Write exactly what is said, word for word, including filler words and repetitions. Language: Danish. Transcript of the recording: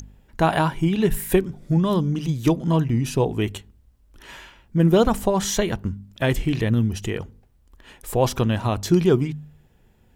der er hele fem hundrede millioner lysår væk. Men hvad der forårsager den, er et helt andet mysterium. Forskerne har tidligere vist,